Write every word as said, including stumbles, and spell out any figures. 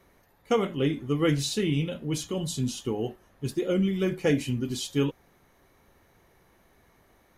Currently, the Racine, Wisconsin store is the only location that is still